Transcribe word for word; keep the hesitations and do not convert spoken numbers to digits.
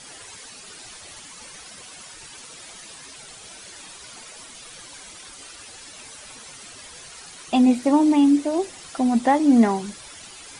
En este momento, como tal, no.